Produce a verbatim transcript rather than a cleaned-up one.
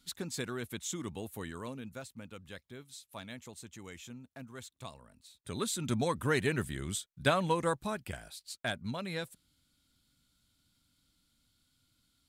Consider if it's suitable for your own investment objectives, financial situation, and risk tolerance. To listen to more great interviews, download our podcasts at Money F M.